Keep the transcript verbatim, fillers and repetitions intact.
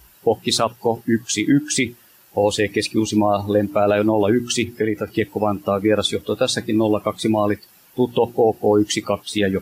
Pokkisapko yksi yksi, H C Keski-Uusimaa Lempäälä jo nolla yksi, Veritat Kiekko Vantaa vierasjohto tässäkin nolla kaksi maalit, Tutto K K yksi kaksi ja J